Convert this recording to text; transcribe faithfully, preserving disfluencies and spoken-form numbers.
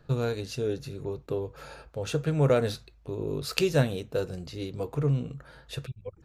허가하게 지어지고 또 뭐 쇼핑몰 안에 그 스키장이 있다든지 뭐 그런 쇼핑몰